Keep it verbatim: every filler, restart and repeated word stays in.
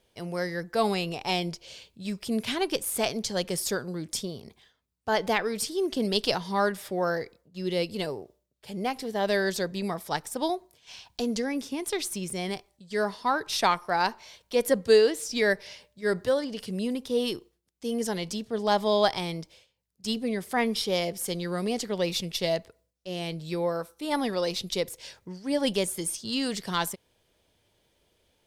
and where you're going, and you can kind of get set into like a certain routine. But that routine can make it hard for you to, you know, connect with others or be more flexible. And during Cancer season, your heart chakra gets a boost. Your your ability to communicate things on a deeper level and deepen your friendships and your romantic relationship and your family relationships really gets this huge cosmic.